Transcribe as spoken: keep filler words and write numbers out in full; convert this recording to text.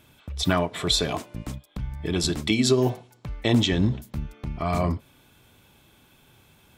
It's now up for sale. It is a diesel engine. Um,